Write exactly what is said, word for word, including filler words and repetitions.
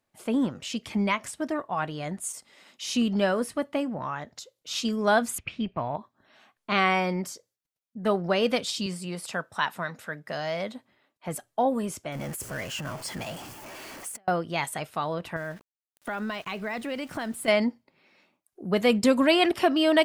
theme. She connects with her audience. She knows what they want. She loves people. And the way that she's used her platform for good has always been inspirational to me. So yes, I followed her from my, I graduated Clemson with a degree in communication.